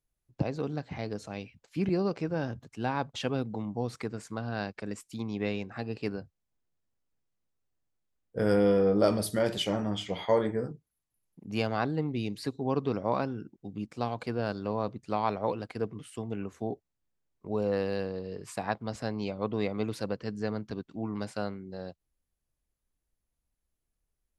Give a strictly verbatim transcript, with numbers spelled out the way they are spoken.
كنت عايز اقول لك حاجه صحيح، في رياضه كده بتتلعب شبه الجمباز كده اسمها كالستيني، باين حاجه كده. أه لا، ما سمعتش عنها، اشرحها لي كده. دي يا معلم بيمسكوا برضو العقل وبيطلعوا كده، اللي هو بيطلعوا على العقله كده بنصهم اللي فوق. وساعات مثلا يقعدوا يعملوا ثباتات زي ما انت بتقول مثلا.